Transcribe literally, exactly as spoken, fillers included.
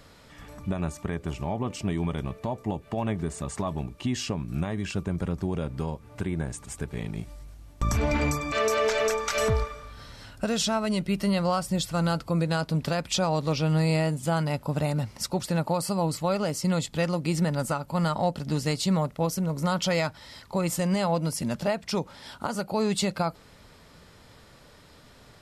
Danas pretežno oblačno i umereno toplo, ponegde sa slabom kišom, najviša temperatura do trinaest stepeni. Rešavanje pitanja vlasništva nad kombinatom Trepča odloženo je za neko vreme. Skupština Kosova usvojila je sinoć predlog izmena zakona o preduzećima od posebnog značaja koji se ne odnosi na Trepču, a za koju će kako